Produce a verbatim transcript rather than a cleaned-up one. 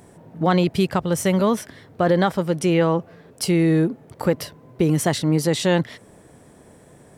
one E P, couple of singles, but enough of a deal to quit being a session musician.